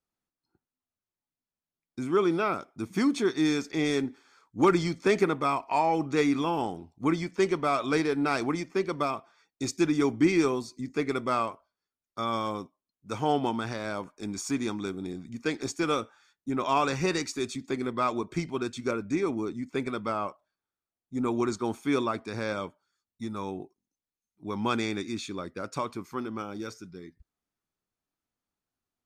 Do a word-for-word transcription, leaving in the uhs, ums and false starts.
It's really not. The future is in what are you thinking about all day long? What do you think about late at night? What do you think about instead of your bills? You thinking about uh, the home I'm gonna have in the city I'm living in. You think instead of, you know, all the headaches that you're thinking about with people that you got to deal with, you thinking about, you know, what it's gonna feel like to have, you know, where money ain't an issue like that. I talked to a friend of mine yesterday.